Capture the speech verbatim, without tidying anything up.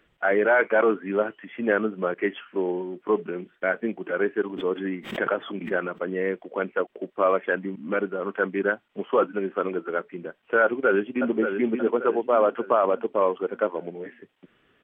aira garo ziva tishini anozima cash flow problems asi guta seri kuzva kuti takasungikana panyaya yekukwanisa kupa vashandi mari dzavanotambira musi wadzinenge dzifanonge dzakapinda saka tiri kuti hazvechidi ndombe chimbo chakwanisa kupa ava topa ava topa ava kusvika takabva munhu wese